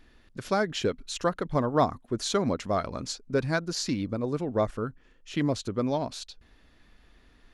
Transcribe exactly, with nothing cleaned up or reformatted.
The flagship struck upon a rock with so much violence that had the sea been a little rougher, she must have been lost.